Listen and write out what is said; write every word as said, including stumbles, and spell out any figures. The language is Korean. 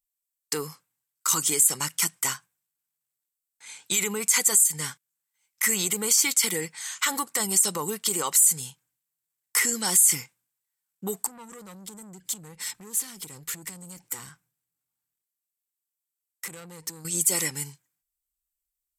또 거기에서 막혔다. 이름을 찾았으나 그 이름의 실체를 한국 땅에서 먹을 길이 없으니 그 맛을 목구멍으로 넘기는 느낌을 묘사하기란 불가능했다. 그럼에도 이 사람은